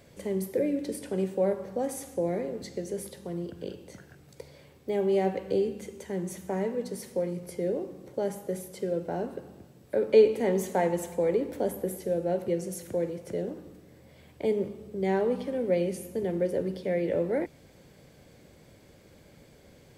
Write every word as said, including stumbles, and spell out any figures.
times three, which is twenty-four, plus four, which gives us twenty-eight. Now we have eight times five, which is forty-two, plus this two above. Or eight times five is forty, plus this two above gives us forty-two. And now we can erase the numbers that we carried over.